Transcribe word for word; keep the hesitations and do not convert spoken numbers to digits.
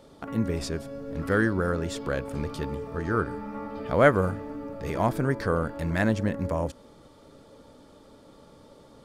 invasive and very rarely spread from the kidney or ureter. However, they often recur and management involves